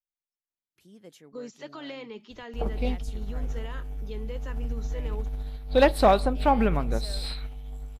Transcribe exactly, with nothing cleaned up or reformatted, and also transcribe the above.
Goizeko lehen ekitaldietatik iluntzera jendetza bildu zen eguz. So let's solve some problem on this.